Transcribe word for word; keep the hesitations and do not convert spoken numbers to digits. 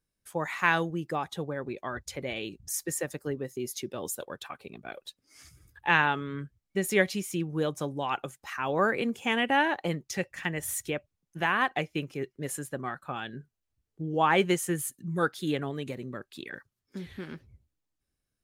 for how we got to where we are today, specifically with these two bills that we're talking about. Um, the C R T C wields a lot of power in Canada, and to kind of skip that, I think it misses the mark on why this is murky and only getting murkier. Mm-hmm.